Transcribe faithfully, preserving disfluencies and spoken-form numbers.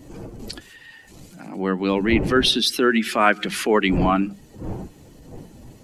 uh, where we'll read verses thirty-five to forty-one.